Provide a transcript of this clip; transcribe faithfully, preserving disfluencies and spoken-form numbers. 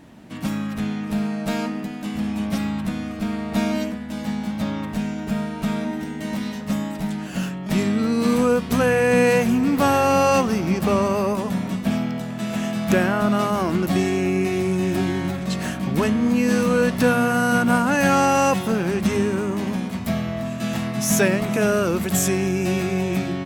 You were playing volleyball down on the beach. When you were done, I offered you a sand-covered sea.